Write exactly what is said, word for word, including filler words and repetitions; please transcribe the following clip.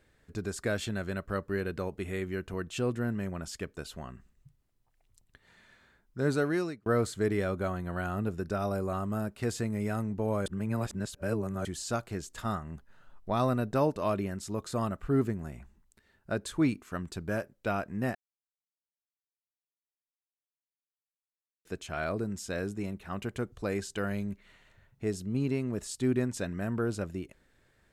The discussion of inappropriate adult behavior toward children may want to skip this one. There's a really gross video going around of the Dalai Lama kissing a young boy to suck his tongue, while an adult audience looks on approvingly. A tweet from Tibet dot net. The child and says the encounter took place during his meeting with students and members of the